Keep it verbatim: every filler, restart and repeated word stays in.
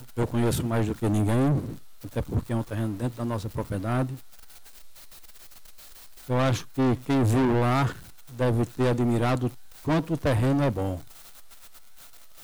eu conheço mais do que ninguém, até porque é um terreno dentro da nossa propriedade. Eu acho que quem viu lá deve ter admirado quanto o terreno é bom.